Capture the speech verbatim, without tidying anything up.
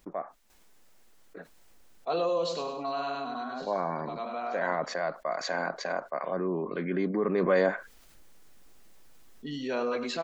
Pak. Halo, selamat malam Mas. Wah, apa kabar? Sehat, sehat Pak, sehat, sehat Pak. Waduh, lagi libur nih Pak ya. Iya, lagi